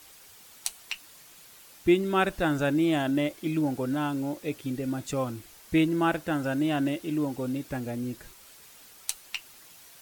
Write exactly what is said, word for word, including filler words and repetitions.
Piny mar Tanzania ne iluongo nang'o e kinde machon? Piny mar Tanzania ne iluongo ni Tanganyika.